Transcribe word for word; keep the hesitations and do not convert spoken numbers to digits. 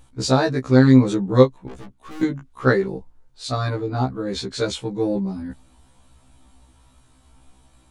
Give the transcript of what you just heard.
Beside the clearing was a brook with a crude cradle, sign of a not very successful gold miner.